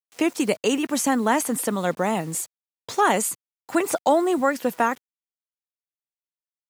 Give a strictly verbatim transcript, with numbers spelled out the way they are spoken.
fifty to eighty percent less than similar brands. Plus, Quince only works with factories